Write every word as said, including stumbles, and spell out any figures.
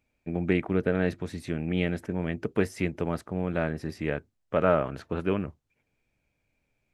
tengo un vehículo tan a disposición mía en este momento, pues siento más como la necesidad para las cosas de uno.